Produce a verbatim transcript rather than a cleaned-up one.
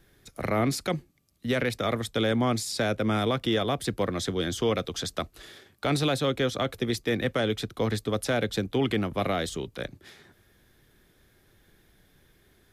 Ranska. Järjestö arvostelee maan säätämää lakia lapsipornosivujen suodatuksesta. Kansalaisoikeusaktivistien epäilykset kohdistuvat säädöksen tulkinnanvaraisuuteen.